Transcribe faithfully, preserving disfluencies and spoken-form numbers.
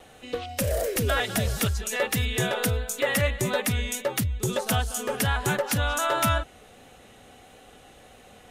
नहीं सोचने दिया के गोरी तू ससुरा